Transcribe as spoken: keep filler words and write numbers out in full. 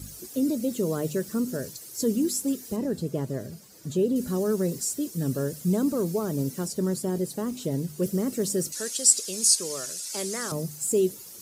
Individualize your comfort so you sleep better together. J D Power ranks Sleep Number number one in customer satisfaction with mattresses purchased in-store. And now, save